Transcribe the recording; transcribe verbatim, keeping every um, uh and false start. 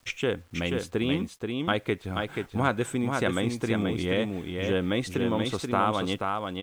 ešte mainstream, mainstream aj keď, aj keď moja definícia mainstreamu je, je, že mainstreamom sa stáva niečo,